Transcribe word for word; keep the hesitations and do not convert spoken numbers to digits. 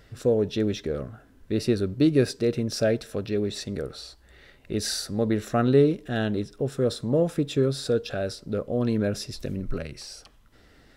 for a Jewish girl. This is the biggest dating site for Jewish singles. It's mobile friendly and it offers more features such as the own email system in place.